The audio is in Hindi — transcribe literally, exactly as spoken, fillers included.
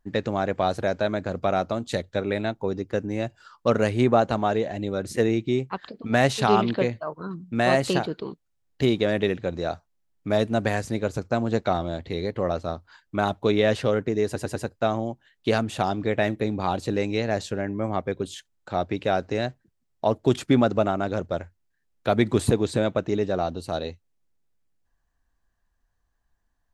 घंटे तुम्हारे पास रहता है, मैं घर पर आता हूँ, चेक कर लेना, कोई दिक्कत नहीं है। और रही बात हमारी एनिवर्सरी की, अब तो तुम मैं शाम डिलीट के करता होगा। मैं बहुत शा तेज हो तुम। ठीक है, मैंने डिलीट कर दिया। मैं इतना बहस नहीं कर सकता, मुझे काम है, ठीक है थोड़ा सा। मैं आपको ये अश्योरिटी दे सक, सक, सकता हूँ कि हम शाम के टाइम कहीं बाहर चलेंगे रेस्टोरेंट में, वहाँ पे कुछ खा पी के आते हैं। और कुछ भी मत बनाना घर पर, कभी गुस्से गुस्से में पतीले जला दो सारे।